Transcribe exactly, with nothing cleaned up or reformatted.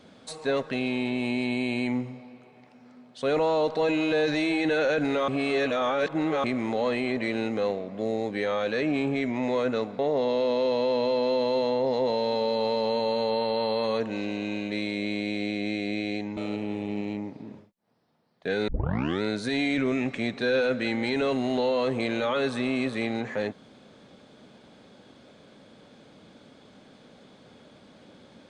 مستقيم صراط الذين أنعمت عليهم غير المغضوب عليهم ولا الضالين. تنزيل الكتاب من الله العزيز الحكيم.